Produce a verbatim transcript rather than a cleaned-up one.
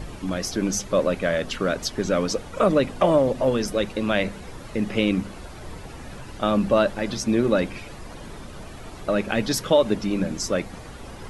my students felt like I had Tourette's because I was uh, like, oh, always like in my, in pain. Um, but I just knew like, like I just called the demons. Like